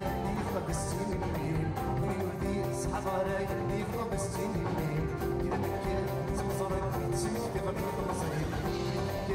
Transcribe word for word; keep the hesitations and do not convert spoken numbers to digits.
يفضل بالسنين ويودي صحاب راي يفضل بالسنين كذا مكان تبصرك تسيب في غميض المصير